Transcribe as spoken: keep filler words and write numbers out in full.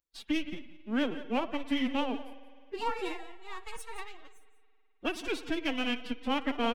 Speaking, really. Welcome to you both. Yeah, yeah, yeah. Thanks for having us. Let's just take a minute to talk about